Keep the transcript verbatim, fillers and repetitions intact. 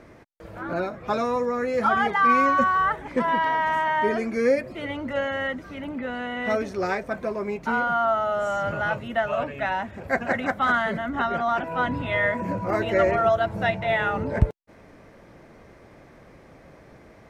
Uh, hello Rory, how Hola. do you feel? Uh, feeling good? Feeling good, feeling good. How's life at Dolomiti? Oh, la vida loca. Pretty fun. I'm having a lot of fun here. Okay. Seeing the world upside down.